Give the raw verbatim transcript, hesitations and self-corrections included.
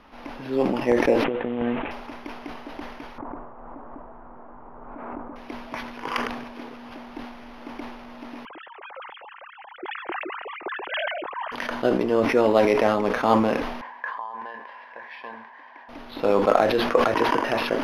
This is what my haircut's looking like. Let me know if y'all like it down in the comment comment section. So, but I just put I just attached that